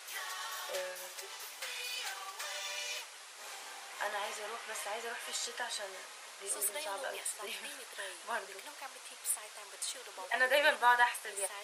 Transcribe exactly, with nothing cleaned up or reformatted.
انا عايزه اروح، بس عايزه اروح في الشتاء عشان بيقولوا صعب قوي برضه. انا دايما بقعد احسب يعني